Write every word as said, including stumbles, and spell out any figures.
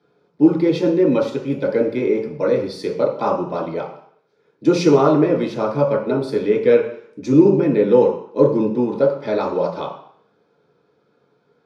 پُلکیشن نے مشرقی دکن کے ایک بڑے حصے پر قابو پا لیا، جو شمال میں وشاکھاپٹنم سے لے کر جنوب میں نیلور اور گنٹور تک پھیلا ہوا تھا۔